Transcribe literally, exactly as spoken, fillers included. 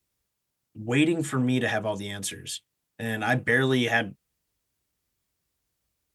waiting for me to have all the answers, and I barely had